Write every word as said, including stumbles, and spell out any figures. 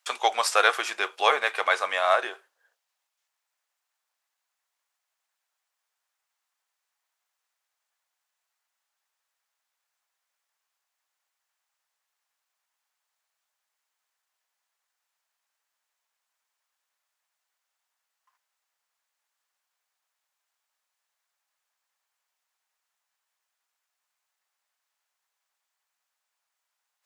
com algumas tarefas de deploy, né, que é mais a minha área.